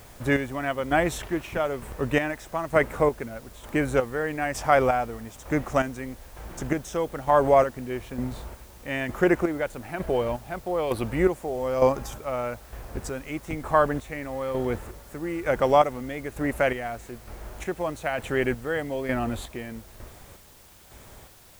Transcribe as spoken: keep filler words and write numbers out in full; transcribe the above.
do is you want to have a nice good shot of organic sponified coconut, which gives a very nice high lather when it's good cleansing. It's a good soap in hard water conditions. And critically, we got some hemp oil. Hemp oil is a beautiful oil. It's uh, it's an eighteen carbon chain oil with three like a lot of omega three fatty acid, triple unsaturated, very emollient on the skin.